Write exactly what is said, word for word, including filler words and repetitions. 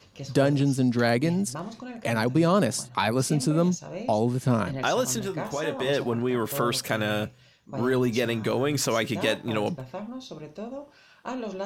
Dungeons and Dragons, and I'll be honest, I listen to them all the time. I listened to them quite a bit when we were first kind of really getting going, so I could get, you know,